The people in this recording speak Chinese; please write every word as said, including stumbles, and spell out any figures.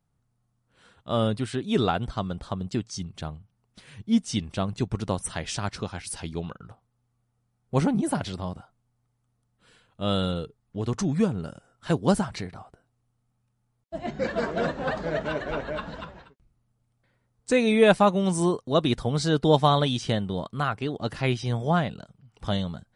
呃，就是一拦他们，他们就紧张，一紧张就不知道踩刹车还是踩油门了。我说你咋知道的？呃，我都住院了，还我咋知道的？这个月发工资，我比同事多发了一千多，那给我开心坏了。朋友们，